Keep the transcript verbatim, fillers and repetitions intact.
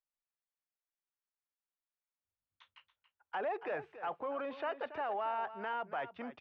A Legas akwai wurin shakatawa na bakin